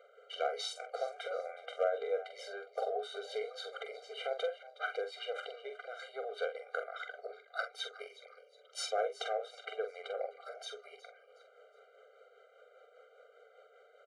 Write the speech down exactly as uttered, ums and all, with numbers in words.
leisten konnte, und weil er diese große Sehnsucht in sich hatte, hat er sich auf den Weg nach Jerusalem gemacht, um anzubeten. zweitausend Kilometer um anzubeten.